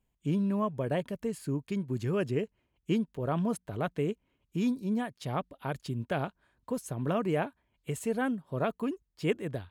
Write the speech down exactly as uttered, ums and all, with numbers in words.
ᱤᱧ ᱱᱚᱶᱟ ᱵᱟᱰᱟᱭ ᱠᱟᱛᱮ ᱥᱩᱠ ᱤᱧ ᱵᱩᱡᱷᱟᱹᱣᱟ ᱡᱮ ᱤᱧ ᱯᱚᱨᱟᱢᱚᱥ ᱛᱟᱞᱟᱛᱮ ᱤᱧ ᱤᱧᱟᱹᱜ ᱪᱟᱯ ᱟᱨ ᱪᱤᱱᱛᱟᱹ ᱠᱚ ᱥᱟᱢᱲᱟᱣ ᱨᱮᱭᱟᱜ ᱮᱥᱮᱨᱟᱱ ᱦᱚᱨᱟ ᱠᱚᱧ ᱪᱮᱫ ᱮᱫᱟ ᱾